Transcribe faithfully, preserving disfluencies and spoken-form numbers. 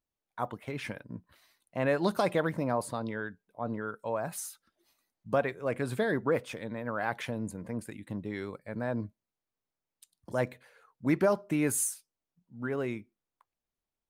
application, and it looked like everything else on your on your O S, but it like it was very rich in interactions and things that you can do. And then like we built these really